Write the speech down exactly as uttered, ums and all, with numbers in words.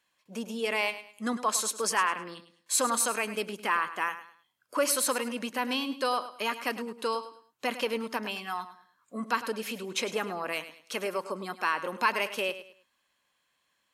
di dire non posso sposarmi, sono sovraindebitata. Questo sovraindebitamento è accaduto perché è venuta meno un patto di fiducia e di amore che avevo con mio padre, un padre che